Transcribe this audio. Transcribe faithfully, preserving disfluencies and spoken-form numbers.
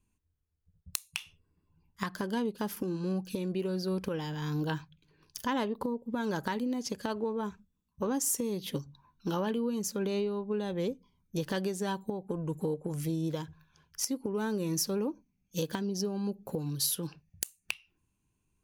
Akagabi kafuumuuka embiro z'otolabanga. Kalabika okuba nga kalina kye kagoba oba si ekyo nga waliwo ensolo ey'obulabe gye kagezaako okudduka okuviira, si kulwa ng'ensolo ekamiza omukka omusu.